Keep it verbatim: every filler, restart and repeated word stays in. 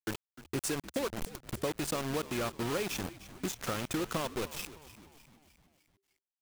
it's important to focus on what the operation is trying to accomplish.